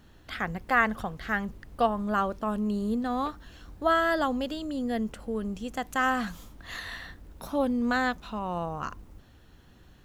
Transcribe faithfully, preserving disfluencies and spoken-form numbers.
สถานการณ์ของทางกองเราตอนนี้เนาะว่าเราไม่ได้มีเงินทุนที่จะจ้างคนมากพอ